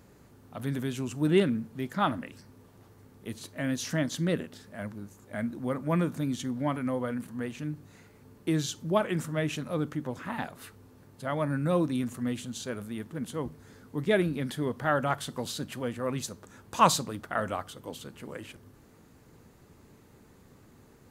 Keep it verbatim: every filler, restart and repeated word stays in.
of individuals within the economy. It's, and it's transmitted. And, with, and what, one of the things you want to know about information is what information other people have. So I want to know the information set of the opinion. So we're getting into a paradoxical situation, or at least a possibly paradoxical situation.